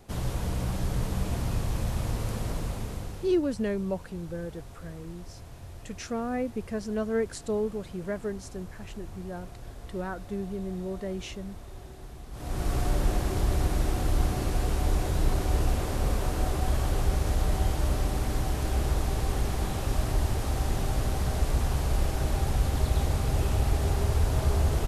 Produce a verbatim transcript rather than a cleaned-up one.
He was no mockingbird of praise, to try, because another extolled what he reverenced and passionately loved, to outdo him in laudation.